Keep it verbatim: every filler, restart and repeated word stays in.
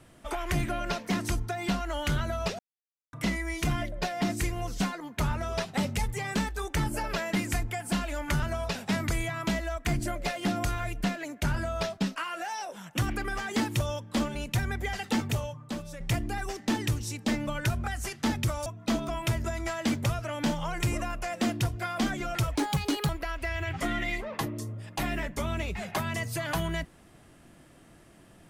Conmigo no te asustes, yo no jalo. Acribillarte sin usar un palo. El que tiene tu casa me dicen que salió malo. Envíame el location que yo bajo y te lo instalo. Aló, no te me vayas el foco, ni te me pierdas tampoco. Sé que te gusta el luchi, tengo los besitos de coco. Con el dueño del hipódromo, olvídate de estos caballos locos. Montate en el pony, en el pony, pareces un...